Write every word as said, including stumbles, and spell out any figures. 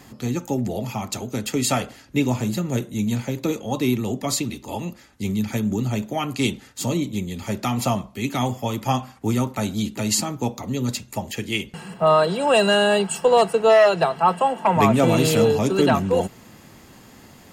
嘅一個往下走嘅趨勢。呢個係因為仍然係對我哋老百姓嚟講，仍然係滿係關鍵，所以仍然係擔心，比較害怕會有第二、第三個咁樣嘅情況出現。呃，因為呢出了這個兩大狀況嘛。另一位上海居民王